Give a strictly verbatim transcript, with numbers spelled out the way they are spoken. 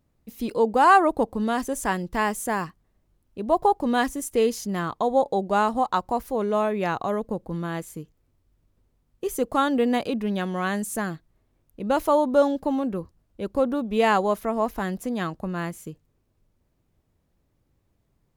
Fi Oguaa rokɔ Kumasi Santase a, ibɔkɔ Kumasi Station a ɔwɔ Oguaa hɔ akɔfo lɔre a ɔrekɔ Kumasi. Isi kwan do na idu Nyamransa a, ibɛfa wo benkum do, ekodu bea a wɔfrɛ hɔ Fanti Nyankoma ase.